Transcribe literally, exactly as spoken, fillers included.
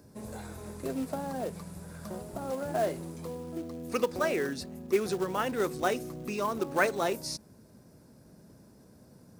Give him five. All right. For the players, it was a reminder of life beyond the bright lights